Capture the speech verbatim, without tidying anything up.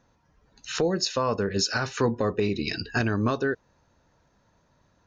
Ford's father is Afro-Barbadian and her mother